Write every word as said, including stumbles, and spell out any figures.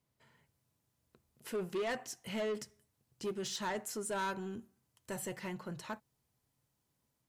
für wert hält, dir Bescheid zu sagen, dass er keinen Kontakt